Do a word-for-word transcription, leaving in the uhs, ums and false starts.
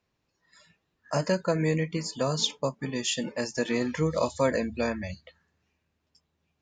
Other communities lost population as the railroad offered employment.